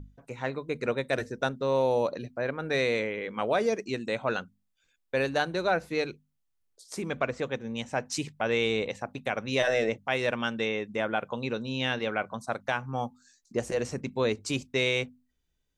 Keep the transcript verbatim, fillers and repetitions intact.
que es algo que creo que carece tanto el Spider-Man de Maguire y el de Holland. Pero el de Andrew Garfield sí me pareció que tenía esa chispa de esa picardía de, de Spider-Man, de, de hablar con ironía, de hablar con sarcasmo, de hacer ese tipo de chiste.